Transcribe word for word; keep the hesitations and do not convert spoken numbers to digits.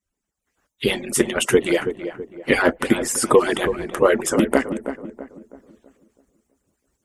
in Sydney, Australia. Yeah, please go ahead and provide me some feedback.